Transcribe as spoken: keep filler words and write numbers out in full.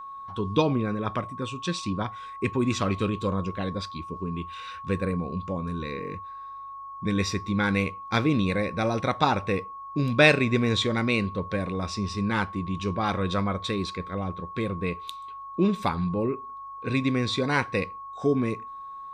domina nella partita successiva e poi di solito ritorna a giocare da schifo, quindi vedremo un po' nelle, nelle settimane a venire. Dall'altra parte un bel ridimensionamento per la Cincinnati di Joe Burrow e Ja'Marr Chase, che tra l'altro perde un fumble, ridimensionate come